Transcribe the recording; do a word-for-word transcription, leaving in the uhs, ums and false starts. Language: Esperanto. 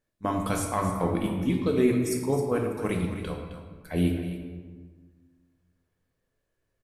Mankas ankaŭ indiko de episkopo en Korinto, kaj